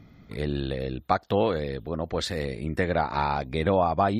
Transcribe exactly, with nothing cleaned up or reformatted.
El, el pacto, eh, bueno, pues eh, integra a Geroa Bai,